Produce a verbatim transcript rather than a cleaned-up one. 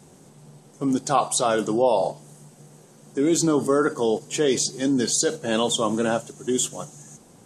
from the top side of the wall. There is no vertical chase in this S I P panel, so I'm going to have to produce one.